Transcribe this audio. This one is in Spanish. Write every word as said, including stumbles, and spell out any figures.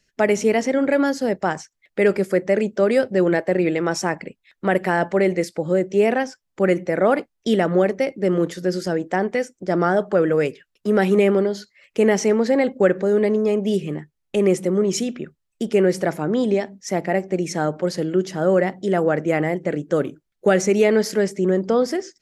Pareciera ser un remanso de paz, pero que fue territorio de una terrible masacre, marcada por el despojo de tierras, por el terror y la muerte de muchos de sus habitantes, llamado Pueblo Bello. Imaginémonos que nacemos en el cuerpo de una niña indígena, en este municipio, y que nuestra familia se ha caracterizado por ser luchadora y la guardiana del territorio. ¿Cuál sería nuestro destino entonces?